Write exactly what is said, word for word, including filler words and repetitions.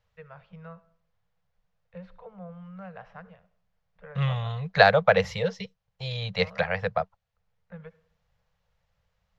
¿Te imagino? Es como una lasaña, pero de papa, Mm, claro, parecido, sí. Y tienes, ¿no? claro, es de papa. En vez-